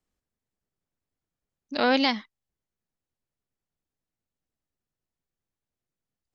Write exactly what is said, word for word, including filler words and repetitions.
Öyle.